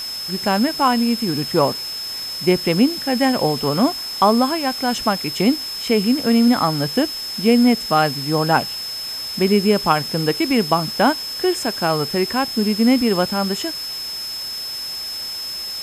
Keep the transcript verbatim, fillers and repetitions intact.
yüklenme faaliyeti yürütüyor. Depremin kader olduğunu, Allah'a yaklaşmak için şeyhin önemini anlatıp cennet vaat ediyorlar. Belediye parkındaki bir bankta kırsakallı tarikat müridine bir vatandaşı